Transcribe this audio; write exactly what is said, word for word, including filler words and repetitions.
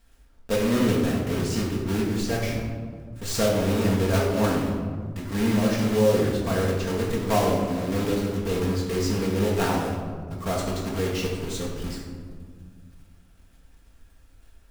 But in any event, they received a great reception, for suddenly and without warning, the Green Martian warriors fired a terrific volley from the windows of the buildings facing the little valley across which the great ships were so peaceful.